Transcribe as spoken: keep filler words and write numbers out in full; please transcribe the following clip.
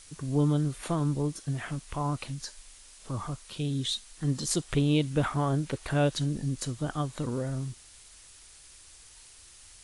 The woman fumbled in her pocket for her keys and disappeared behind the curtain into the other room.